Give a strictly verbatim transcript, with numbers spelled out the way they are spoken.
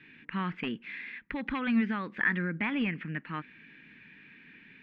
party. Poor polling results and a rebellion from the party